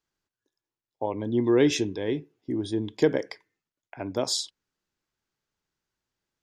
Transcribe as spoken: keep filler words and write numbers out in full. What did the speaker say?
On Enumeration Day he was in Quebec, and thus